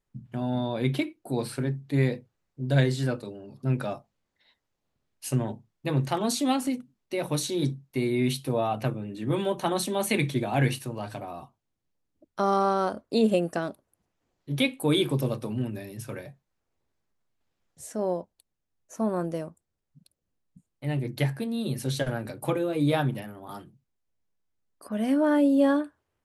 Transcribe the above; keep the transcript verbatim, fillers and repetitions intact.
ああ、え、結構それって大事だと思う。なんか、その、でも楽しませてほしいっていう人は多分自分も楽しませる気がある人だから、ああ、いい変換。結構いいことだと思うんだよね、それ。そう。そうなんだよ。え、なんか逆に、そしたらなんかこれは嫌みたいなのはあんの？これは嫌。